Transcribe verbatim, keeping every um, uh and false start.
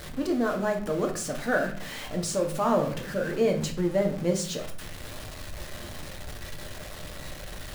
We did not like the looks of her, and so followed her in to prevent mischief.